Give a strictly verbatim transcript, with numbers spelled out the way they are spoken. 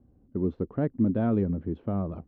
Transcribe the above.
It was the cracked medallion of his father.